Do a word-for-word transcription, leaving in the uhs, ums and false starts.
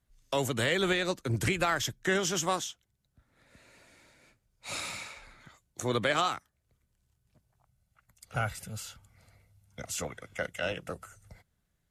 over de hele wereld een driedaagse cursus was. Voor de B H. Achters. Ja, sorry, dan krijg je het ook.